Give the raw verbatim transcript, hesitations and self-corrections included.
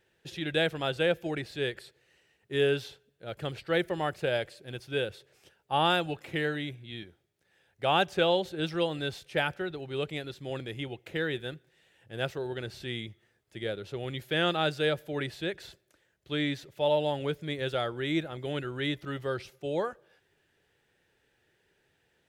To you today from Isaiah forty-six is uh, comes straight from our text, and it's this: I will carry you. God tells Israel in this chapter that we'll be looking at this morning that He will carry them, and that's what we're going to see together. So when you found Isaiah forty-six, please follow along with me as I read. I'm going to read through verse four.